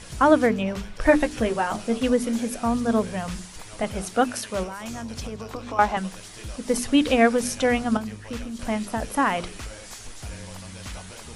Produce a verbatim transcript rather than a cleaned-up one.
Oliver knew perfectly well that he was in his own little room, that his books were lying on the table before him, that the sweet air was stirring among the creeping plants outside.